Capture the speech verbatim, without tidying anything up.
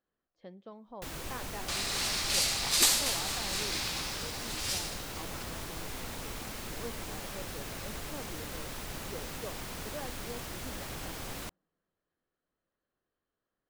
前中后大概就是所以我要带入就是你在跑马拉松你为什么会觉得哎特别的有用？我就来直接实际讲一下。